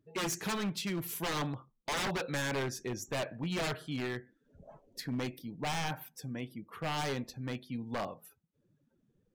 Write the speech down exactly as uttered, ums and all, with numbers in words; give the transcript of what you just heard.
is coming to you from All That Matters Is That We Are Here to make you laugh, to make you cry, and to make you love.